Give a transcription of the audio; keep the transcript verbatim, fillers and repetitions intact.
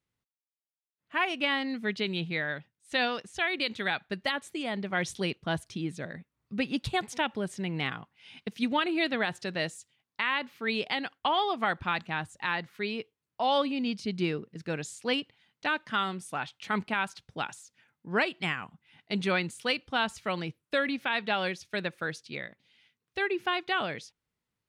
Hi again, Virginia here. So sorry to interrupt, but that's the end of our Slate Plus teaser. But you can't stop listening now. If you want to hear the rest of this ad-free and all of our podcasts ad-free, all you need to do is go to slate.com slash Trumpcast Plus right now and join Slate Plus for only thirty-five dollars for the first year. thirty-five dollars.